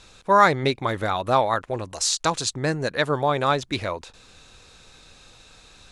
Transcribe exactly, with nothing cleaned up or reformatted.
For I make my vow thou art one of the stoutest men that ever mine eyes beheld.